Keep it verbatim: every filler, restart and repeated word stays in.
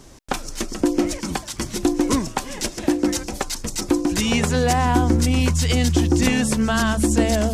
Please allow me to introduce myself.